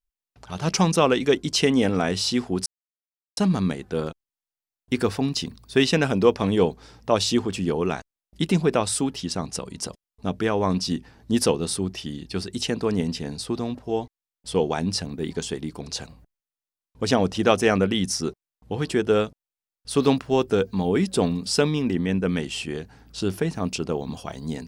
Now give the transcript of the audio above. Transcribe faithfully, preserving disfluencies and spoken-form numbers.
啊，他创造了一个一千年来西湖这么美的一个风景，所以现在很多朋友到西湖去游览，一定会到苏堤上走一走。那不要忘记，你走的苏堤就是一千多年前苏东坡所完成的一个水利工程。我想我提到这样的例子，我会觉得苏东坡的某一种生命里面的美学是非常值得我们怀念。